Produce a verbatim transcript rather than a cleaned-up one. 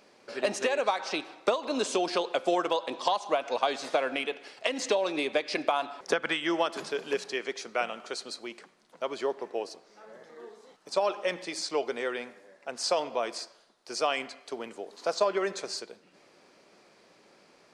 Instead of actually building the social, affordable and cost rental houses that are needed, installing the eviction ban. Deputy, you wanted to lift the eviction ban on Christmas week. That was your proposal. It's all empty sloganeering and soundbites designed to win votes. That's all you're interested in.